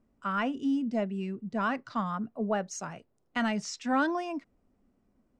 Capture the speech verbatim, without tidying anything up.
I E W dot com website. And I strongly encourage